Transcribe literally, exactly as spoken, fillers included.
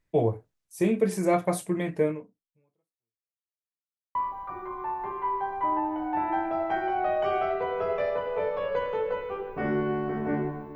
Boa. Sem precisar ficar suplementando.